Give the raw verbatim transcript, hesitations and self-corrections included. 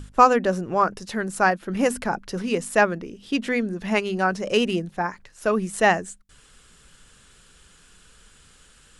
Father doesn't want to turn aside from his cup till he is seventy. He dreams of hanging on to eighty, in fact, so he says.